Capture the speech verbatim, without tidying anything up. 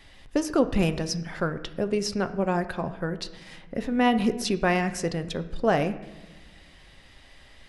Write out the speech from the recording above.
Physical pain doesn't hurt, at least not what I call hurt. If a man hits you by accident or play,